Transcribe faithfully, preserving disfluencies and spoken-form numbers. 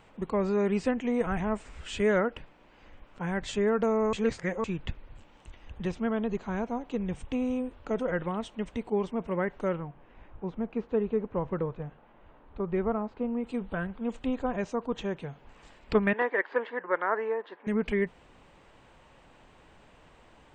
because uh, recently I have shared I had shared a sheet जिसमें मैंने दिखाया था कि निफ्टी का जो एडवांस्ड निफ्टी कोर्स में प्रोवाइड कर रहा हूँ उसमें किस तरीके के प्रॉफिट होते हैं। तो देवर आस्किंग में कि बैंक निफ्टी का ऐसा कुछ है क्या, तो मैंने एक एक्सेल शीट बना दी है जितनी भी ट्रेड